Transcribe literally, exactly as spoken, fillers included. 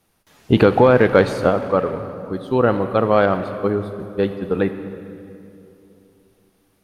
Iga koer ja kass ajab karva, kuid suurema karvaajamise põhjus võib peituda leibkonnas.